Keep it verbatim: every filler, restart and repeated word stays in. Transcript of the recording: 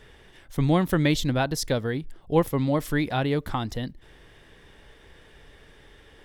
For more information about Discovery, or for more free audio content,